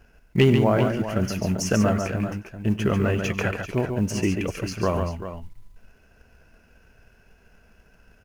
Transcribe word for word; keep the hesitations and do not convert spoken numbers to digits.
Meanwhile, he transformed Samarkand into a major capital and seat of his realm.